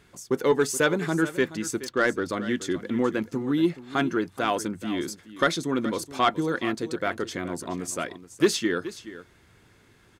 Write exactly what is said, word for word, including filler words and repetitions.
With over seven hundred fifty subscribers on YouTube and more than three hundred thousand views, Crush is one of the most popular anti-tobacco channels on the site. This year,